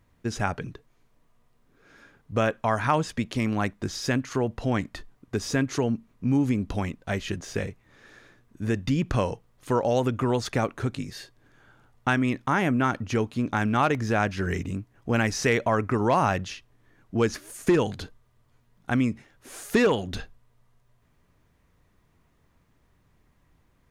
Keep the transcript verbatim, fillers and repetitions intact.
this happened. But our house became like the central point, the central moving point, I should say, the depot for all the Girl Scout cookies. I mean, I am not joking. I'm not exaggerating when I say our garage was filled. I mean, filled